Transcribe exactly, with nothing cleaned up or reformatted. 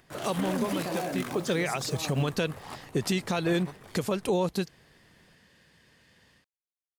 ኣብ መንጎ መልክቲ ቁጽሪ ዓሰርተ ሸሞንተ እቲ ካልእን ክፈልጥዎ